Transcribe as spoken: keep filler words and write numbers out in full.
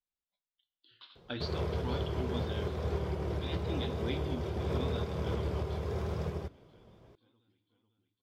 I stopped right over there, waiting and waiting for her and her.